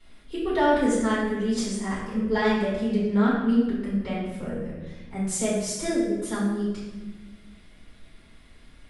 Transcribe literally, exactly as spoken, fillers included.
He put out his hand to reach his hat, implying that he did not mean to contend further, and said, still with some heat,